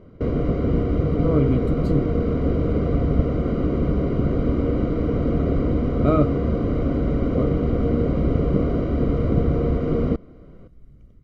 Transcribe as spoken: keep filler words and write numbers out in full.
Non, il est tout petit. Ah.